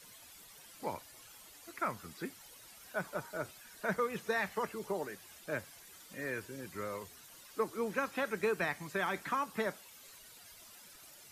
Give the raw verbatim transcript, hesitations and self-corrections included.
What? Accountancy? Oh, is that what you call it? Uh, yes, very droll. Look, you'll just have to go back and say, I can't pay...